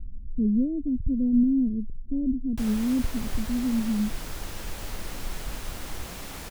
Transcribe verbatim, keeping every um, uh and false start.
For years after their marriage, Fred had allowed her to be with him.